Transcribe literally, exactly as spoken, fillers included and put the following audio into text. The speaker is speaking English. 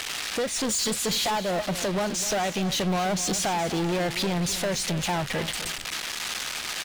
This was just a shadow of the once thriving Chamorro society Europeans first encountered.